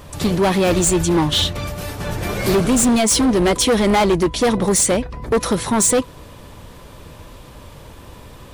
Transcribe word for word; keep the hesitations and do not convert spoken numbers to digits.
qu'il doit réaliser dimanche. Les désignations de Mathieu Raynal et de Pierre Brousset, autres Français